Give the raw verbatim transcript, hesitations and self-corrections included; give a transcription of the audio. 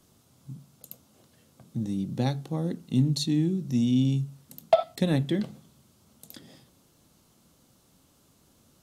the back part into the connector.